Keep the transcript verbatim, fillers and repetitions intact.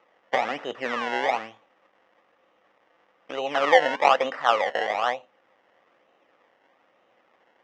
ตอนนั้นกี่ทีมันไม่รู้ยังรู้ไหมเรื่องมันกลายเป็นข่าวใหญ่ไปแล้ว